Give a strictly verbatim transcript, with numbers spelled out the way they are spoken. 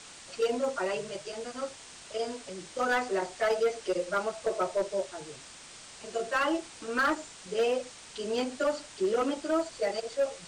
para ir metiéndonos en, en todas las calles que vamos poco a poco a ver. En total, más de quinientos kilómetros se han hecho